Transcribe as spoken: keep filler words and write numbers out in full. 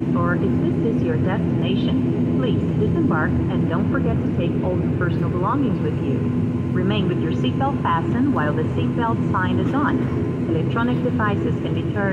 Or if this is your destination, please disembark and don't forget to take all your personal belongings with you. Remain with your seatbelt fastened while the seatbelt sign is on. Electronic devices can be turned